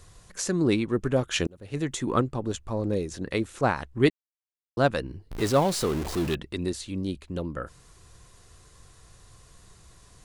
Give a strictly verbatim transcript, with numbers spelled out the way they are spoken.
Facsimile reproduction of a hitherto unpublished Polonaise in A flat, written eleven, is also included in this unique number.